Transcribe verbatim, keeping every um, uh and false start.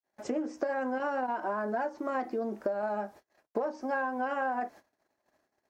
Silstanga anasmat yunka posnganga